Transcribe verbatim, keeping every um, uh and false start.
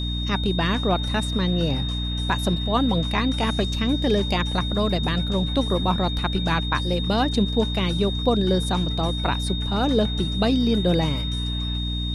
អភិបាលរដ្ឋ Tasmania បកសម្ព័ន្ធបង្កើនការប្រឆាំងទៅលើការផ្លាស់ប្ដូរដែលបានគ្រោងទុករបស់រដ្ឋាភិបាលបក Labor ចំពោះការយកពន្ធលើសម្បត្តិប្រាក់ Super លើសពីthreeលានដុល្លារ